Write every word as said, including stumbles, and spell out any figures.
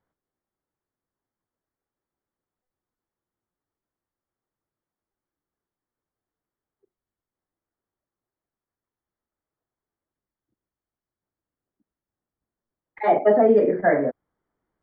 Hey, that's how you get your cardio.